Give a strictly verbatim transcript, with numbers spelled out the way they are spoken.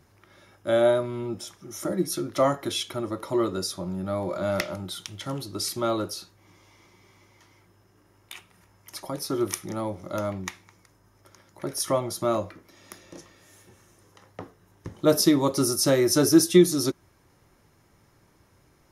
Um, it's fairly sort of darkish kind of a colour, this one, you know, uh, and in terms of the smell, it's it's quite sort of, you know, um, quite strong smell. Let's see, what does it say? It says this juice is a